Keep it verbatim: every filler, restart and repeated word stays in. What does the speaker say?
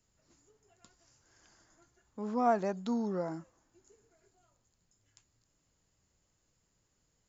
валя дура